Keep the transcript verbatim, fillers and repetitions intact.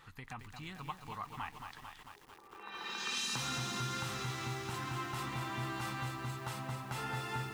ប្រទេសកម្ពុជារបស់ពលរដ្ឋខ្មែរ